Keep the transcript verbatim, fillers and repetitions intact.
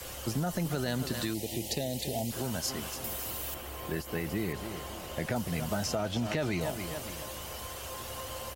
It was nothing for them to do but to turn to undiplomacy. This they did, accompanied by Sergeant Kevion.